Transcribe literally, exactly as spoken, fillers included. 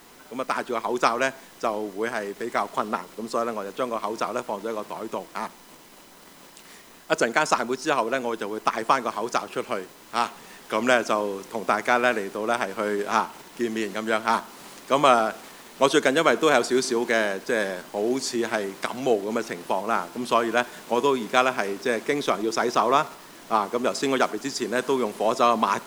咁啊戴住個口罩咧就會係比較困難，咁所以咧我就將個口罩咧放咗喺個袋度啊。一陣間散會之後咧，我就會戴翻個口罩出去啊。咁咧就同大家咧嚟到咧係去啊見面咁樣嚇。咁啊，我最近因為都有少少嘅即係好似係感冒咁嘅情況啦，咁所以咧我都而家咧係即係經常要洗手啦。啊，咁頭先我入嚟之前咧都用火酒抹